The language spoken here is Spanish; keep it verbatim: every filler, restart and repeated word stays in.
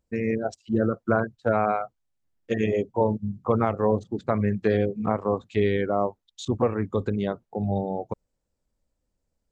eh, así a la plancha, eh, con, con arroz, justamente un arroz que era súper rico, tenía como